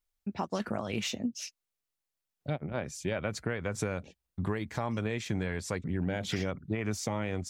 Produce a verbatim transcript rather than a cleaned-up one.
and public relations. Oh, nice. Yeah, that's great. That's a great combination there. It's like you're matching up data science